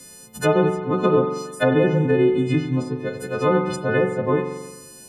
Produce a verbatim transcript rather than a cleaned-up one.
Готовить к выходу Legendary Edition Mass Effect, который представляет собой